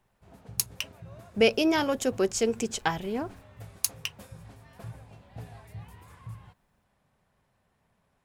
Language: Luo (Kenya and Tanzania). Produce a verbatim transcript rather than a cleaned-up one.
Be inyalo chopo chieng' tich ariyo